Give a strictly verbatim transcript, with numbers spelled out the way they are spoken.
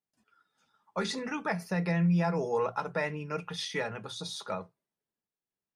Oes unrhyw bethau gennym ni ar ôl ar ben un o'r grisiau yn y bws ysgol?